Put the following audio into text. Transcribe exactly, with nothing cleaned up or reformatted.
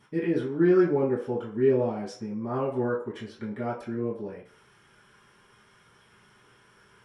It is really wonderful to realize the amount of work which has been got through of late.